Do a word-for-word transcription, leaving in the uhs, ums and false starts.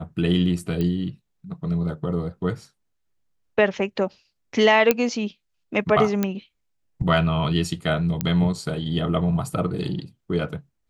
playlist ahí, nos ponemos de acuerdo después. Perfecto. Claro que sí. Me parece, Va. Miguel. Bueno, Jessica, nos vemos ahí, hablamos más tarde y cuídate.